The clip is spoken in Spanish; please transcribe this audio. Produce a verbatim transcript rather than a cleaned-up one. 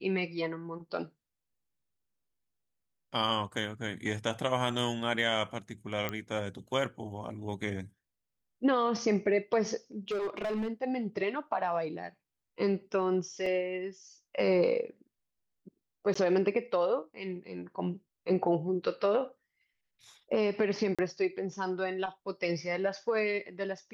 y me guían un montón. Ah, ok, ok. ¿Y estás trabajando en un área particular ahorita de tu cuerpo o algo que... No, siempre, pues yo realmente me entreno para bailar. Entonces, eh, pues obviamente que todo, en, en, con- en conjunto todo, eh, pero siempre estoy pensando en la potencia de las, fue- de las